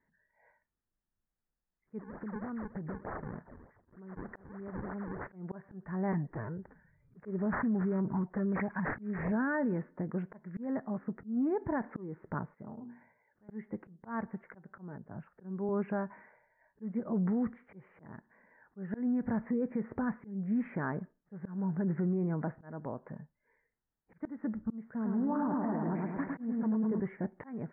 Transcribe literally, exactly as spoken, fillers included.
Kiedy zdobywam metodyczne, moim pokazem, jak zarządzić swoim własnym talentem, i kiedy właśnie mówiłam o tym, że aż mi żal jest tego, że tak wiele osób nie pracuje z pasją, pojawił się taki bardzo ciekawy komentarz, w którym było, że ludzie, obudźcie się, bo jeżeli nie pracujecie z pasją dzisiaj, to za moment wymienią was na roboty. I wtedy sobie pomyślałam, wow, Ela, masz takie niesamowite doświadczenie